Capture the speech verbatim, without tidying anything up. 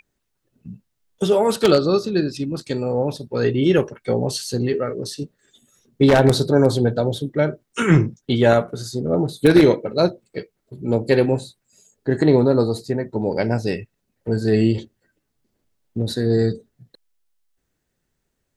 Pues vamos con las dos y les decimos que no vamos a poder ir o porque vamos a salir o algo así. Y ya nosotros nos inventamos un plan y ya pues así nos vamos. Yo digo, ¿verdad? Que no queremos, creo que ninguno de los dos tiene como ganas de, pues de ir. No sé,